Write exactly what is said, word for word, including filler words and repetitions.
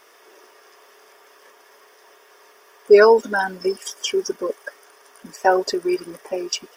The old man leafed through the book and fell to reading a page he